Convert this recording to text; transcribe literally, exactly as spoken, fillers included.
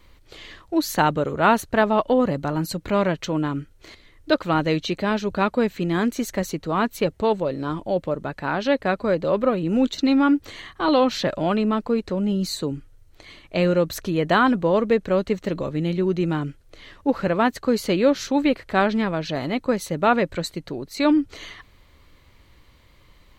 U Saboru rasprava o rebalansu proračuna. Dok vladajući kažu kako je financijska situacija povoljna, oporba kaže kako je dobro imućnima, a loše onima koji to nisu. Europski je dan borbe protiv trgovine ljudima. U Hrvatskoj se još uvijek kažnjava žene koje se bave prostitucijom,